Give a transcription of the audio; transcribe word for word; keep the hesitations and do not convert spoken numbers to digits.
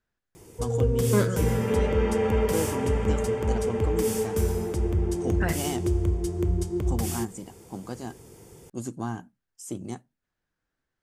บางคนมีคิวเออคนนี้แต่คนแต่ละคนก็ไม่เหมือนกันผมแค่พอผมอ่านเสร็จอะผมก็จะรู้สึกว่าสิ่งเนี้ย